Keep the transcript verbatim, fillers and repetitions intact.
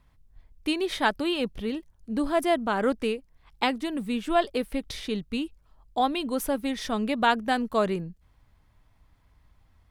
তিনি সাতই এপ্রিল দুহাজার বারোতে একজন ভিজ্যুয়াল এফেক্ট শিল্পী অমি গোসাভির সঙ্গে বাগদান করেন।